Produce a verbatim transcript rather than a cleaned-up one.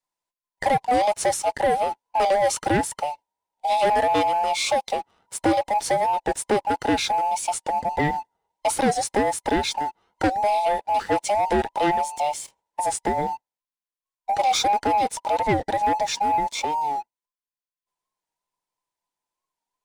Крупные лица свекрови налилось краской, ее нарумяненные щеки стали пунцовыми под стать накрашенным мясистым губам, и сразу стало страшно, как бы ее не хватил удар прямо здесь, за столом. Гриша наконец прервал равнодушное молчание.